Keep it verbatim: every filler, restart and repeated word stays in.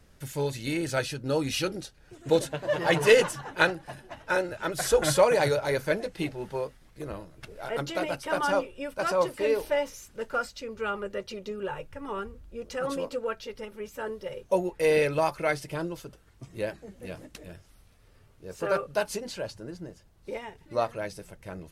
For forty years, I should know you shouldn't. But I did. And and I'm so sorry I, I offended people, but, you know... Uh, Jimmy, that, that's, come that's on, how, you've got to confess the costume drama that you do like. Come on, you tell that's me what? to watch it every Sunday. Oh, uh, Lark Rise to Candleford. Yeah, yeah, yeah. yeah. So but that, that's interesting, isn't it? Yeah. Lark Rise to Candleford.